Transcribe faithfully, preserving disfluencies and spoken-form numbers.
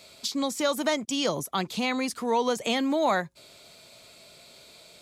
National sales event deals on Camrys, Corollas, and more.